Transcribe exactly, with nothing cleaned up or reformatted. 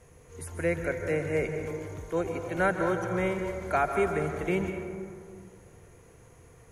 spray करते हैं तो इतना डोज में काफ़ी बेहतरीन